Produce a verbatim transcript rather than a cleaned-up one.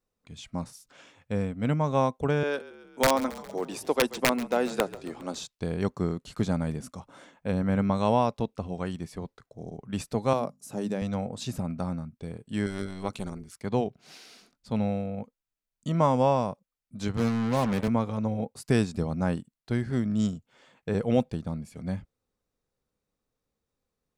お願いします。えーメルマガ、これはなんかこうリストが一番大事だっていう話ってよく聞くじゃないですか。えーメルマガは取った方がいいですよってこうリストが最大の資産だなんていうわけなんですけど、その今は自分はメルマガのステージではないというふうに、えー思っていたんですよね。